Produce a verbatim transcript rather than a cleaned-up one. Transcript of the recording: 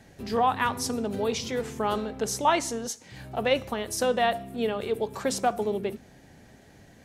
Draw out some of the moisture from the slices of eggplant so that, you know, it will crisp up a little bit.